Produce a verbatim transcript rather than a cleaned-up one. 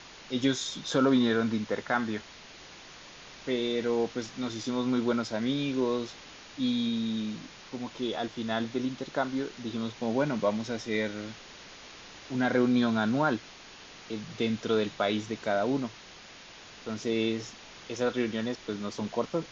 Ellos solo vinieron de intercambio, pero pues nos hicimos muy buenos amigos y como que al final del intercambio dijimos como, bueno, vamos a hacer una reunión anual eh, dentro del país de cada uno. Entonces, esas reuniones pues no son cortas,